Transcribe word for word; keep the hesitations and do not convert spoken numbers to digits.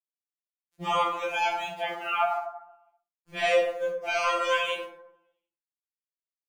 Mangalami Chakra, Med Pranai,